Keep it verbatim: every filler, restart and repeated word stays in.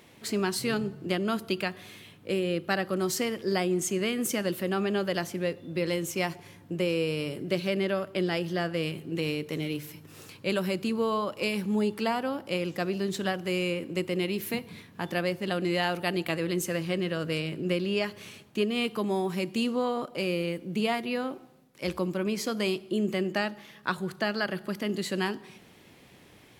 Aproximación diagnóstica eh, para conocer la incidencia del fenómeno de las violencias de, de género en la isla de, de Tenerife. El objetivo es muy claro. El Cabildo Insular de, de Tenerife, a través de la Unidad Orgánica de Violencia de Género de, de Elías, tiene como objetivo eh, diario el compromiso de intentar ajustar la respuesta institucional